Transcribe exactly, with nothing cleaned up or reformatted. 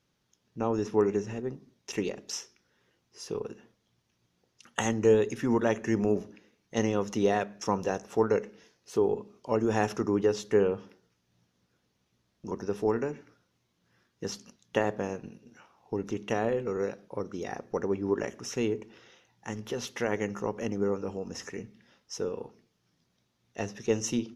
Now this folder is having three apps. So and uh, if you would like to remove any of the app from that folder, so all you have to do, just uh, go to the folder, just tap and hold the tile or, or the app, whatever you would like to say it, and just drag and drop anywhere on the home screen. So as we can see,